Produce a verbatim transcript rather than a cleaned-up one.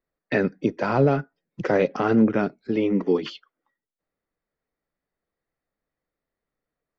en itala kaj angla lingvoj.